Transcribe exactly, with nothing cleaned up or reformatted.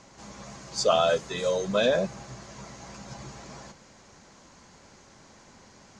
sighed the old man.